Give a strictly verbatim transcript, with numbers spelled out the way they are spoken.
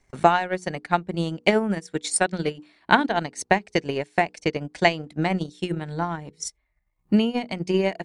The virus and accompanying illness which suddenly and unexpectedly affected and claimed many human lives. Near and dear